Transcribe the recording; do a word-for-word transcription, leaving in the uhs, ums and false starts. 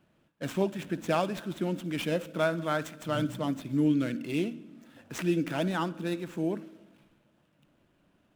Es folgt die Spezialdiskussion zum Geschäft dreiunddreißig zweiundzwanzig null neun E. Es liegen keine Anträge vor.